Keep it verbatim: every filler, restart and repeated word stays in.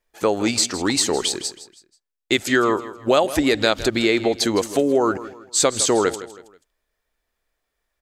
the least resources. If you're wealthy enough to be able to afford some sort of